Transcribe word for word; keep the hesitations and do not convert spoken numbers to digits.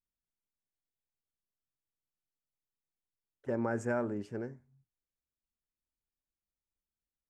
Que é mais realista, né?